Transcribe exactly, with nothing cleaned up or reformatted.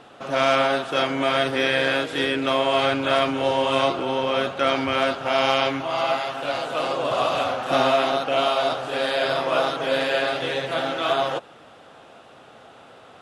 ทาสมเหสิโนนะโมอุตตมธรรมทาตาเสวะเต